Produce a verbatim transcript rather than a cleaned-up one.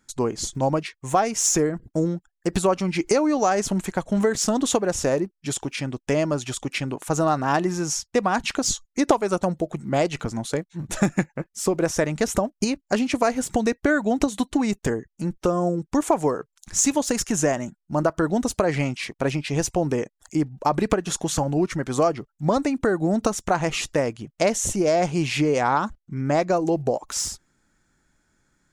dois, Nomad, vai ser um episódio onde eu e o Lais vamos ficar conversando sobre a série, discutindo temas, discutindo, fazendo análises temáticas e talvez até um pouco médicas, não sei, sobre a série em questão. E a gente vai responder perguntas do Twitter. Então, por favor, se vocês quiserem mandar perguntas pra gente, pra gente responder e abrir para discussão no último episódio, mandem perguntas pra hashtag S R G A Megalobox.